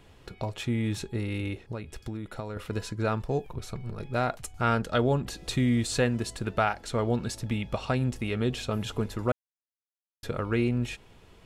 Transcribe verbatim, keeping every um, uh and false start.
I'll choose a light blue color for this example, go something like that. And I want to send this to the back, so I want this to be behind the image. So I'm just going to right to arrange,